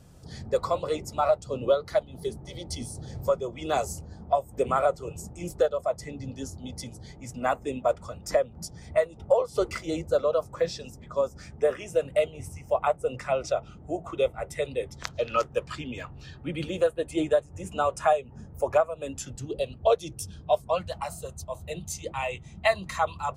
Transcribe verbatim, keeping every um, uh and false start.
The Comrades Marathon welcoming festivities for the winners of the marathons instead of attending these meetings is nothing but contempt. And it also creates a lot of questions because there is an M E C for Arts and Culture who could have attended and not the Premier. We believe as the D A that it is now time for government to do an audit of all the assets of N T I and come up